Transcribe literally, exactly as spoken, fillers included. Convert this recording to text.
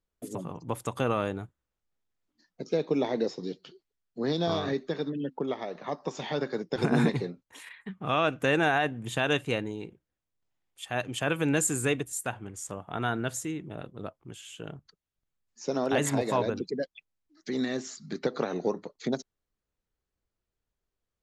بفتق- بفتقرها هنا. هتلاقي كل حاجة يا صديقي، وهنا اه. هيتاخد منك كل حاجة، حتى صحتك هتتاخد منك هنا. اه، انت هنا قاعد مش عارف يعني. مش ع- مش عارف الناس ازاي بتستحمل الصراحة. انا عن نفسي ما- لا مش بس انا اقول لك عايز حاجة على قد مقابل. كده، في ناس بتكره الغربة، في ناس